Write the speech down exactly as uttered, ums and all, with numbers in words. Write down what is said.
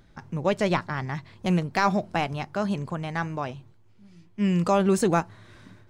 หนูก็จะอยากอ่านนะอย่างหนึ่งเก้าหกแปดเนี่ยก็เห็นคนแนะนำบ่อยอืมก็รู้สึกว่า